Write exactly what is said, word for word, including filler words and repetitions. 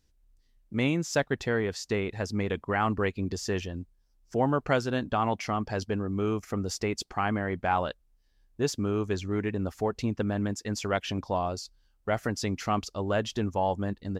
Maine's Secretary of State has made a groundbreaking decision. Former President Donald Trump has been removed from the state's primary ballot. This move is rooted in the fourteenth Amendment's insurrection clause, referencing Trump's alleged involvement in the